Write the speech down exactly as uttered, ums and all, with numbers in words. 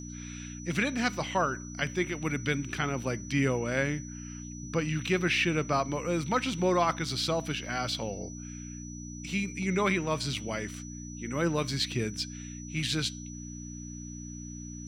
If it didn't have the heart, I think it would have been kind of like D O A. But you give a shit about Mo- as much as MODOK is a selfish asshole. He, you know, he loves his wife. You know, he loves his kids. He's just